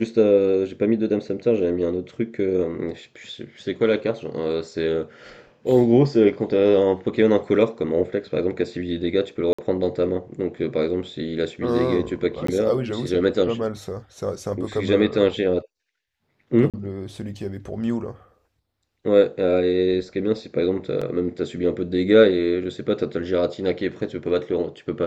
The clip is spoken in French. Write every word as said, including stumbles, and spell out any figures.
Juste, euh, j'ai pas mis de Dame Sumter, j'avais mis un autre truc. Euh, je sais plus c'est c'est quoi la carte. Genre, euh, c'est euh, en gros, c'est quand t'as un Pokémon incolore comme Ronflex par exemple qui a subi des dégâts, tu peux le reprendre dans ta main. Donc euh, par exemple, s'il a subi des dégâts et Ah, tu veux pas qu'il ouais, ça- ah meure, oui, ou j'avoue, si ça peut jamais t'as être un, pas mal ça. C'est un c'est un ou peu si comme, jamais t'as euh, un Gyarados. comme le, celui qu'il y avait pour Mew là. Ouais, euh, et ce qui est bien, c'est par exemple, t'as, même t'as subi un peu de dégâts et je sais pas, t'as t'as le Giratina qui est prêt, tu peux pas battre le, tu peux pas